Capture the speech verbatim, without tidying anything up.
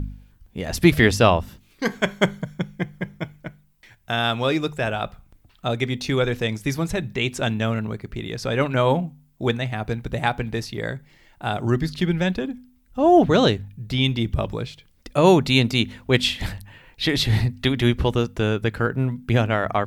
Yeah, speak for yourself. um, well, you look that up. I'll give you two other things. These ones had dates unknown on Wikipedia, so I don't know when they happened, but they happened this year. Uh, Rubik's Cube invented. Oh, really? D and D published. Oh, D and D, which... should, should, do, do we pull the, the, the curtain beyond our, our